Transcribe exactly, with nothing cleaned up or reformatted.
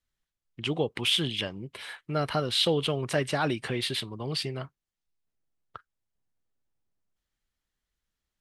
如果不是人，那它的受众在家里可以是什么东西呢？